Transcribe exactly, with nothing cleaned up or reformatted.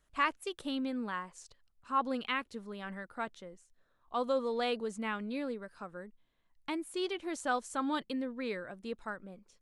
Patsy came in last, hobbling actively on her crutches, although the leg was now nearly recovered, and seated herself somewhat in the rear of the apartment.